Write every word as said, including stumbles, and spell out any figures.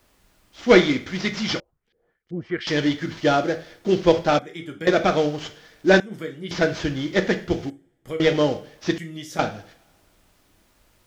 Soyez plus exigeants. Vous cherchez un véhicule fiable, confortable et de belle apparence. La nouvelle Nissan Sunny est faite pour vous. Premièrement, c'est une Nissan